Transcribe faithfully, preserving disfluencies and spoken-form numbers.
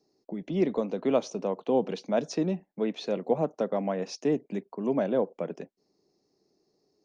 Kui piirkonda külastada oktoobrist märtsini, võib seal kohata ka majesteetlikku lumeleopardi.